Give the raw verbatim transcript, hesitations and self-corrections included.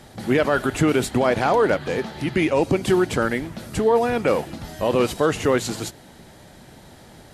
We have our gratuitous Dwight Howard update. He'd be open to returning to Orlando, although his first choice is to